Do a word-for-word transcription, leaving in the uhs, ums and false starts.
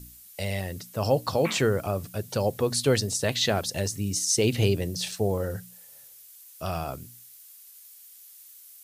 and the whole culture of adult bookstores and sex shops as these safe havens for um,